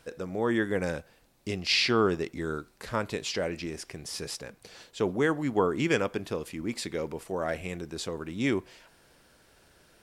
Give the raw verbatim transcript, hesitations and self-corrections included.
the more you're going to ensure that your content strategy is consistent. So where we were, even up until a few weeks ago, before I handed this over to you,